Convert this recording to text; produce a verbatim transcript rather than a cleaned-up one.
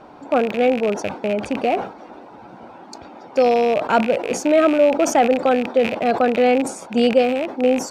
Continent बोल सकते हैं, ठीक है। तो अब इसमें हम लोगों को सेवन कॉन्टिनेंट्स दिए गए हैं, मीन्स